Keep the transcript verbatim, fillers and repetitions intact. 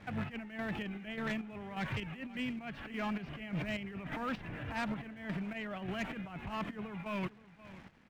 African-American mayor in Little Rock. It didn't mean much to you on this campaign. You're the first African-American mayor elected by popular vote.